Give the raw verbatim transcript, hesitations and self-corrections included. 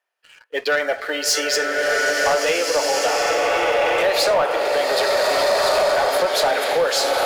during the preseason, are they able to hold up? And if so, I think the Bengals are going to beat them. On the flip side, of course,